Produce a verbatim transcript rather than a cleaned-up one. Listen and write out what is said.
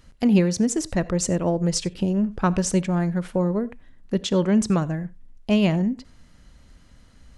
"And here is Missus Pepper," said old Mister King, pompously drawing her forward, "the children's mother, and